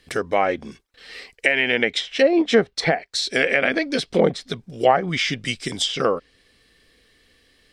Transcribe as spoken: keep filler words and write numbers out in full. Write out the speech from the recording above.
Hunter Biden. And in an exchange of texts, and I think this points to why we should be concerned,